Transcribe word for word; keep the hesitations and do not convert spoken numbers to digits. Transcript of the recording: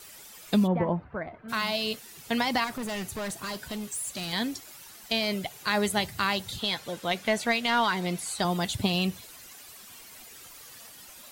immobile. Desperate. I, when my back was at its worst, I couldn't stand. And I was like, I can't live like this right now. I'm in so much pain.